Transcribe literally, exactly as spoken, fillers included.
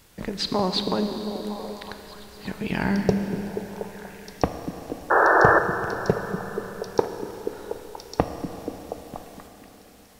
Second smallest one. Here we are.